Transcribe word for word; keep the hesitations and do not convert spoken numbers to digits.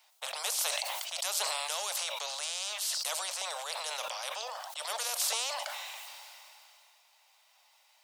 admits that he doesn't know if he believes everything written in the Bible. You remember that scene?